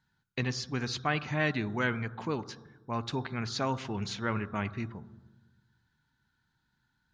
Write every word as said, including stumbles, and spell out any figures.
in a, with a spike hairdo wearing a quilt while talking on a cell phone surrounded by people.